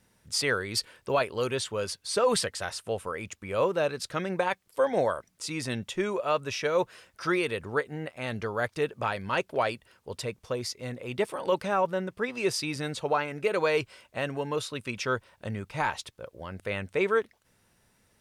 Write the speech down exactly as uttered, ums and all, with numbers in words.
series. The White Lotus was so successful for H B O that it's coming back for more. Season two of the show, created, written, and directed by Mike White, will take place in a different locale than the previous season's Hawaiian Getaway and will mostly feature a new cast. But one fan favorite